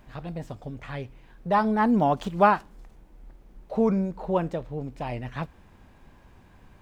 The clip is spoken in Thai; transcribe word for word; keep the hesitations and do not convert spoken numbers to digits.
ครับนั่นเป็นสังคมไทยดังนั้นหมอคิดว่าคุณควรจะภูมิใจนะครับ